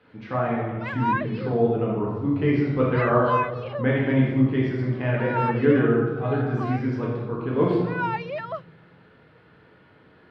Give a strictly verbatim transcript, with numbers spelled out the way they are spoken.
and trying to control the number of flu cases, but there are many, many flu cases in Canada every year. There are other diseases like tuberculosis.